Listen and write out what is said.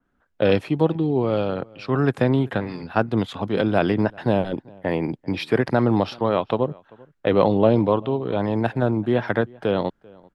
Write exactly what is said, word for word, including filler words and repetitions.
آه، في برضو آه، شغل تاني كان حد من صحابي قال لي عليه ان احنا يعني نشترك نعمل مشروع يعتبر هيبقى اونلاين برضو، يعني ان احنا نبيع حاجات